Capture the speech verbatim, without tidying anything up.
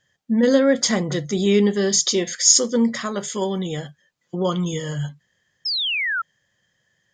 Miller attended the University of Southern California for one year.